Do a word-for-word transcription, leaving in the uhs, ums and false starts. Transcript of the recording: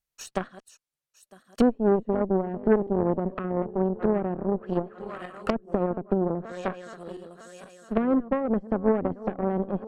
Tyhjyys leviää pyrkivyyden alla kuin tuore ruhje, katseilta piilossa. Vain kolmessa vuodessa olen ehkä